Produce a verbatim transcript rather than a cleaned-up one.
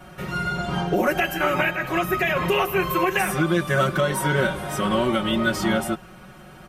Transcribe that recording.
俺たちの生まれたこの世界をどうするつもりだ。全て破壊する。その方がみんな幸せ。